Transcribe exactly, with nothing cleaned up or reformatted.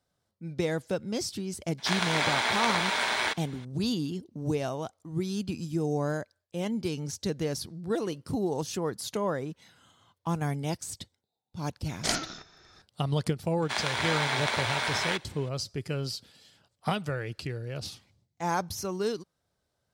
barefoot mysteries at gmail dot com, and we will read your endings to this really cool short story on our next podcast. I'm looking forward to hearing what they have to say to us because I'm very curious. Absolutely.